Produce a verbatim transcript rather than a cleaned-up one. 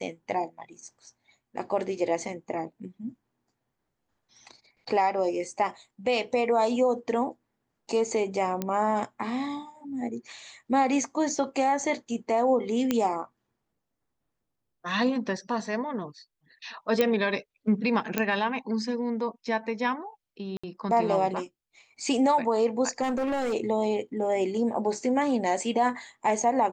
Central, mariscos. La cordillera central. Uh-huh. Claro, ahí está. Ve, pero hay otro que se llama... Ah, maris... marisco, eso queda cerquita de Bolivia. Ay, entonces pasémonos. Oye, mi Lore, prima, regálame un segundo, ya te llamo y Vale, continuamos, ¿va? vale. Sí, no, Bueno, voy a ir buscando lo de, lo de, lo de Lima. ¿Vos te imaginas ir a, a esa laguna?